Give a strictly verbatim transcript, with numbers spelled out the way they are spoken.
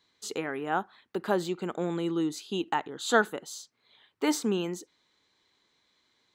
area because you can only lose heat at your surface. This means